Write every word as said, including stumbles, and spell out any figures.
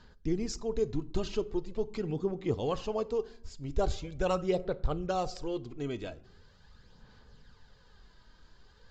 Tennis কোর্টে দুর্ধর্ষ প্রতিপক্ষের মুখোমুখি হওয়ার সময় তো স্মিতার শিরদাঁড়া দিয়ে একটা ঠান্ডা স্রোত নেমে যায়।